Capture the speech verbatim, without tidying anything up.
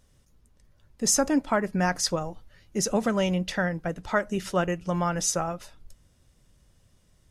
The southern part of Maxwell is overlain in turn by the partly flooded Lomonosov.